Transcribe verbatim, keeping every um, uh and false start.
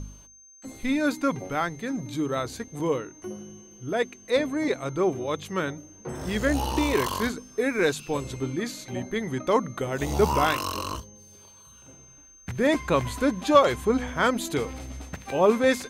Here's the bank in Jurassic World. Like every other watchman, even T-Rex is irresponsibly sleeping without guarding the bank. There comes the joyful hamster, always